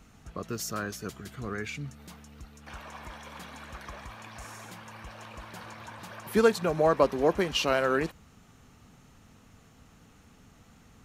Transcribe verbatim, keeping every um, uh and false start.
About this size, they have good coloration. If you'd like to know more about the Warpaint Shiner or anything